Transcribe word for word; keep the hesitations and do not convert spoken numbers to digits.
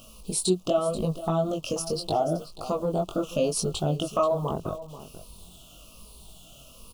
He stooped down and fondly kissed his daughter, covered up her face, and turned to follow Margaret.